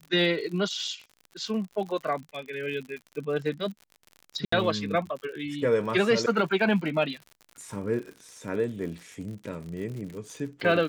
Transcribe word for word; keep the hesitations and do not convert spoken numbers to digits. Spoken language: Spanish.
de no es, es un poco trampa, creo yo, te, te puedo decir, ¿no? Sí, algo así, trampa, pero y es que además creo que sale, esto te lo explican en primaria. ¿Sabes? Sale el Delfín también y no sé por claro,